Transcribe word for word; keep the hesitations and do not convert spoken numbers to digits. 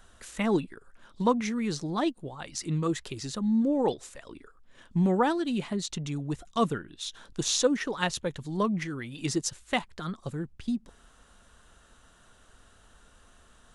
failure. Luxury is likewise, in most cases, a moral failure. Morality has to do with others. The social aspect of luxury is its effect on other people.